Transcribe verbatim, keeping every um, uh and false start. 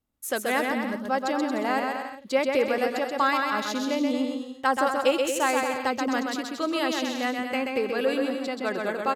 सगळ्यांत म्हत्वाचें म्हळ्यार जे टेबलाचे पांय आशिल्ले न्ही ताचो एक सायड ताची मातशी कमी आशिल्ल्यान तें टेबलूय मातशें गडगडपाक